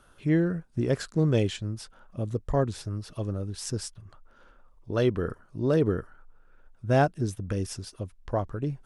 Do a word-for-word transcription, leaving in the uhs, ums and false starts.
Hear the exclamations of the partisans of another system. Labor, labor, that is the basis of property.